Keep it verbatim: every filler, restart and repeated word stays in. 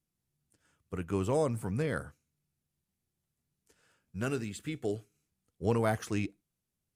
But it goes on from there. None of these people want to actually